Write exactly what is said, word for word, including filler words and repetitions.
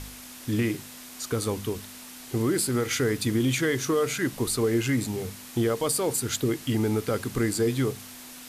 «Ли», – сказал тот, – «вы совершаете величайшую ошибку в своей жизни. Я опасался, что именно так и произойдет».